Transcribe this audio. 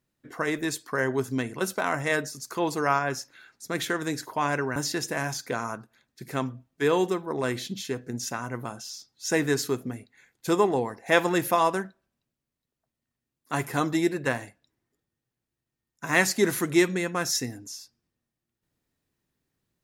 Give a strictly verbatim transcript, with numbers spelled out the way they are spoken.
Pray this prayer with me. Let's bow our heads. Let's close our eyes. Let's make sure everything's quiet around. Let's just ask God to come build a relationship inside of us. Say this with me. To the Lord, Heavenly Father, I come to you today. I ask you to forgive me of my sins.